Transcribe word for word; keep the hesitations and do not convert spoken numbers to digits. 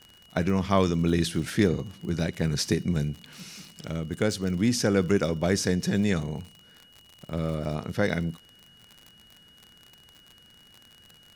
I don't know how the Malays will feel with that kind of statement. Uh, because when we celebrate our bicentennial, uh, in fact, I'm